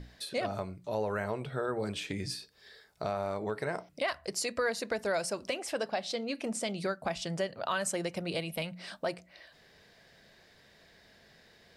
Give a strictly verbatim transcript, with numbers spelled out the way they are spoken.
yeah. um, all around her when she's Uh, working out. Yeah, it's super, super thorough. So thanks for the question. You can send your questions, and honestly, they can be anything. Like,